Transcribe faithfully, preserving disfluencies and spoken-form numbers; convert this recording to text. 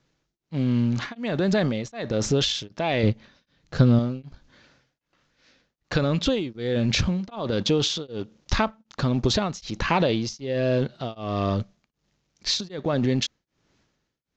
嗯，汉密尔顿在梅赛德斯时代可能可能最为人称道的就是他可能不像其他的一些呃世界冠军